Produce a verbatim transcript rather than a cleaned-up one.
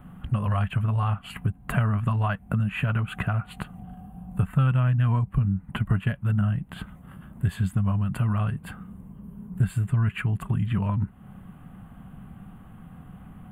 not the right of the last, with terror of the light and the shadows cast. The third eye now open to project the night. This is the moment to write. This is the ritual to lead you on.